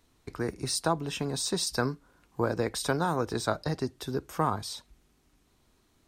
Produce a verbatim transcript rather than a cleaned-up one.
establishing a system where the externalities are added to the price.